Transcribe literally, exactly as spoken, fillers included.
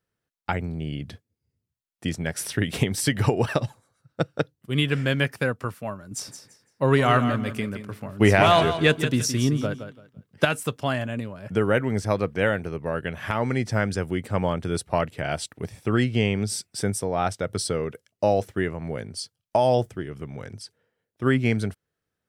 I need these next three games to go well. We need to mimic their performance. Or we, or are, we are mimicking, mimicking the performance. We have well, to. Yet, yet to be, to be seen, seen but, but that's the plan anyway. The Red Wings held up their end of the bargain. How many times have we come on to this podcast with three games since the last episode? All three of them wins. All three of them wins. Three games in